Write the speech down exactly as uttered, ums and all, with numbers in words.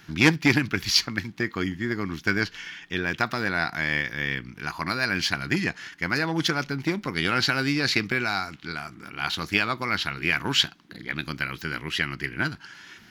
bien tienen precisamente, coincide con ustedes en la etapa de la, eh, eh, la jornada de la ensaladilla, que me ha llamado mucho la atención porque yo la ensaladilla siempre la, la, la asociaba con la ensaladilla rusa, que ya me contará usted, de Rusia no tiene nada.